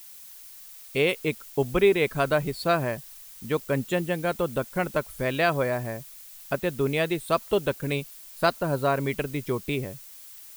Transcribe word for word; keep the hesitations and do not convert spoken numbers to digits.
ਇਹ ਇੱਕ ਉੱਭਰੀ ਰੇਖਾ ਦਾ ਹਿੱਸਾ ਹੈ ਜੋ ਕੰਚਨਜੰਗਾ ਤੋਂ ਦੱਖਣ ਤੱਕ ਫੈਲਿਆ ਹੋਇਆ ਹੈ ਅਤੇ ਦੁਨੀਆ ਦੀ ਸਭ ਤੋਂ ਦੱਖਣੀ ਸੱਤ ਹਜ਼ਾਰ ਮੀਟਰ ਦੀ ਚੋਟੀ ਹੈ।